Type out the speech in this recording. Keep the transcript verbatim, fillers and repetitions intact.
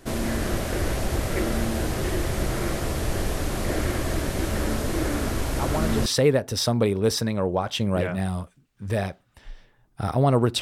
I want to just say that to somebody listening or watching right yeah. now, that uh, I want to return